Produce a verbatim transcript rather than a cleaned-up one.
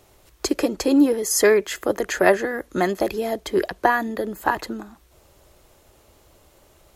To continue his search for the treasure meant that he had to abandon Fatima.